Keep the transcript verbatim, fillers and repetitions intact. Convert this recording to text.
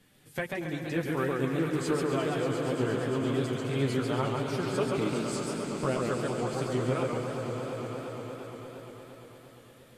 affecting me different, and you have to sort of diagnose whether it really is the case or not. I'm sure some cases perhaps are more severe than others.